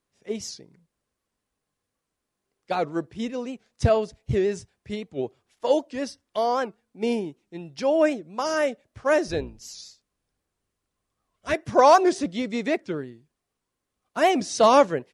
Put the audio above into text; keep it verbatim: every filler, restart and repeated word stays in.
facing. God repeatedly tells his people, focus on me. Enjoy my presence. I promise to give you victory. I am sovereign.